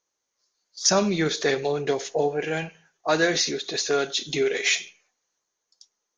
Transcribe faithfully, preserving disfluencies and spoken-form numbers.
Some use the amount of overrun, others use the surge duration.